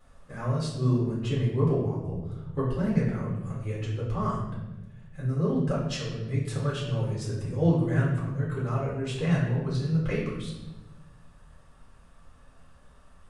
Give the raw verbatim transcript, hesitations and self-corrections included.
Alice, Lulu, and Jimmy Wibblewobble were playing about on the edge of the pond, and the little duck children made so much noise that the old grandfather could not understand what was in the papers.